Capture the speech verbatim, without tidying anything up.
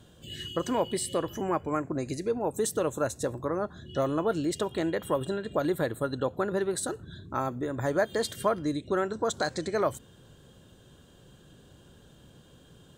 प्रथम ऑफिस तरफ मु आपको नहीं जी मो ऑफिस तरफ roll number list of candidate provisionally qualified for the document verification भाइवा test for the requirement for statistical office